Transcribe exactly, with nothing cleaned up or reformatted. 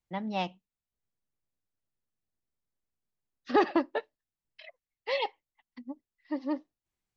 Âm nhạc.